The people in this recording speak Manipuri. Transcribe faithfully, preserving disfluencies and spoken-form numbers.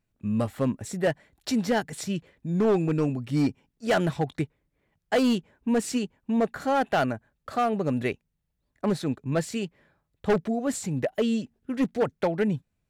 ꯃꯐꯝ ꯑꯁꯤꯗ ꯆꯤꯟꯖꯥꯛ ꯑꯁꯤ ꯅꯣꯡꯃ-ꯅꯣꯡꯃꯒꯤ ꯌꯥꯝꯅ ꯍꯥꯎꯇꯦ꯫ ꯑꯩ ꯃꯁꯤ ꯃꯈꯥ ꯇꯥꯅ ꯈꯥꯡꯕ ꯉꯝꯗ꯭ꯔꯦ, ꯑꯃꯁꯨꯡ ꯃꯁꯤ ꯊꯧꯄꯨꯕꯁꯤꯡꯗ ꯑꯩ ꯔꯤꯄꯣꯔꯠ ꯇꯧꯔꯅꯤ꯫